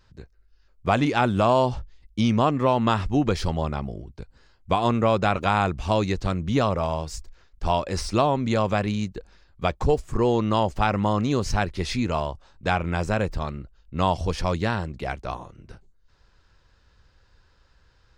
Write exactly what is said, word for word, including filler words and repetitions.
ولی الله ایمان را محبوب شما نمود و آن را در قلب‌هایتان بیاراست تا اسلام بیاورید و کفر و نافرمانی و سرکشی را در نظرتان ناخوشایند گرداند.